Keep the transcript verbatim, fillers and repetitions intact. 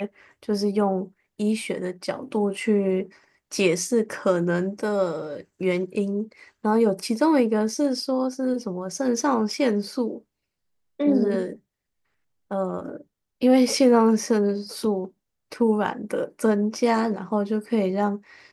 就是用医学的角度去解释可能的原因，然后有其中一个是说是什么肾上腺素，就嗯是呃，因为肾上腺素突然的增加，然后就可以让